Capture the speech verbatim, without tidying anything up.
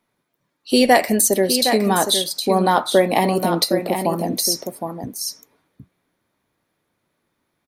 He that considers he that too considers much too will not bring anything, not to, bring performance. anything to performance.